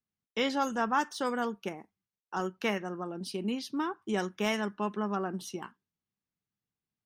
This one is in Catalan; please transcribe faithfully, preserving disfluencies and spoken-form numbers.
És el debat sobre el què, el què del valencianisme i el què del poble valencià.